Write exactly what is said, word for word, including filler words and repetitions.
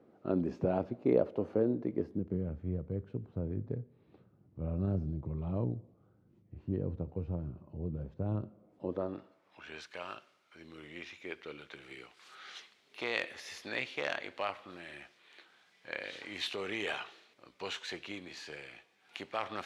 αντιστράφηκε. Αυτό φαίνεται και στην επιγραφή απ' έξω που θα δείτε. Βρανάς Νικολάου, χίλια οκτακόσια ογδόντα επτά, όταν ουσιαστικά δημιουργήθηκε το ελαιοτριβείο. Και στη συνέχεια υπάρχουν ε, η ιστορία, πώς ξεκίνησε, και υπάρχουν